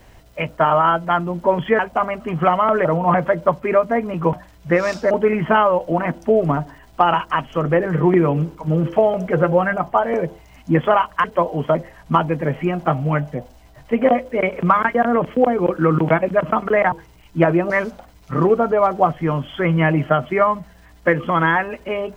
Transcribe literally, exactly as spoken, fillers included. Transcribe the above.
estaba dando un concierto altamente inflamable, pero unos efectos pirotécnicos, deben tener utilizado una espuma para absorber el ruido, un, como un foam que se pone en las paredes, y eso era alto, usar más de trescientas muertes. Así que eh, más allá de los fuegos, los lugares de asamblea, y habían rutas de evacuación, señalización, personal eh,